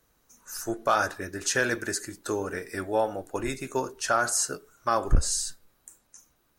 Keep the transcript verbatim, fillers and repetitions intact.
Fu padre del celebre scrittore e uomo politico Charles Maurras.